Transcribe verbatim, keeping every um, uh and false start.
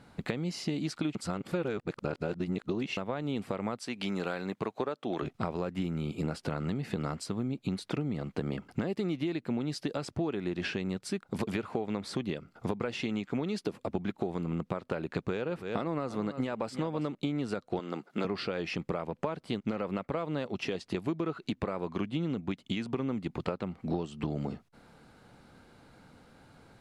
Комиссия исключает основании информации Генеральной прокуратуры о владении иностранными финансовыми инструментами. На этой неделе коммунисты оспорили решение ЦИК в Верховном суде. В обращении коммунистов, опубликованном на портале ка пэ эр эф, оно названо необоснованным и незаконным, нарушающим право партии на равноправное участие в выборах и право Грудинина быть избранным депутатом Госдумы.